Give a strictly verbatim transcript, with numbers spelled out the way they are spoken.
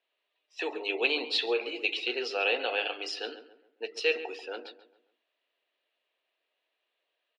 Tugniwin i nettwali deg tiliẓri neɣ iɣmisen, nettargu-tent.